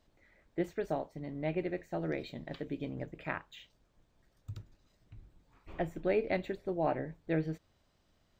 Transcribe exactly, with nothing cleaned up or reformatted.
This results in a negative acceleration at the beginning of the catch. As the blade enters the water, there is a